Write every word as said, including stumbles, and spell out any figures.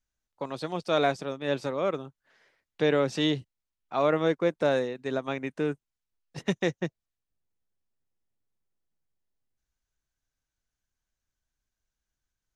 conocemos toda la gastronomía de El Salvador, ¿no? Pero sí, ahora me doy cuenta de, de la magnitud.